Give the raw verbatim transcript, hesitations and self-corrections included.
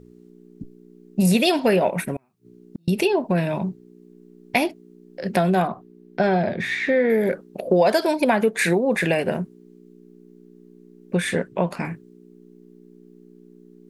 一定会有是吗？一定会有。哎，呃等等，呃，是活的东西吗？就植物之类的？不是。OK。